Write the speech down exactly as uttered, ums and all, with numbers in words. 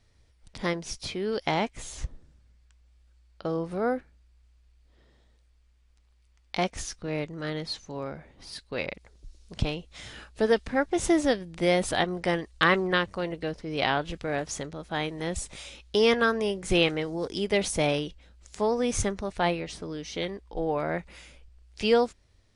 times two x over x squared minus four squared. Okay, for the purposes of this, I'm going I'm not going to go through the algebra of simplifying this, and on the exam it will either say fully simplify your solution or feel